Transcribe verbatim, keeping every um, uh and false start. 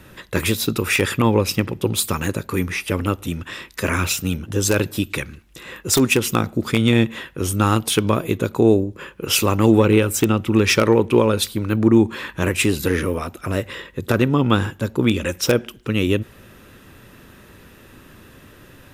Takže se to všechno vlastně potom stane takovým šťavnatým, krásným dezertíkem. Současná kuchyně zná třeba i takovou slanou variaci na tuhle šarlotu, ale s tím nebudu radši zdržovat. Ale tady máme takový recept úplně jedno.